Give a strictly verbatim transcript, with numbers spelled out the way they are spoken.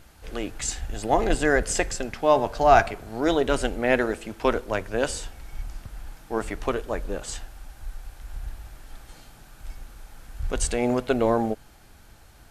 leaks. As long as they're at six and twelve o'clock, it really doesn't matter if you put it like this or if you put it like this. But staying with the norm.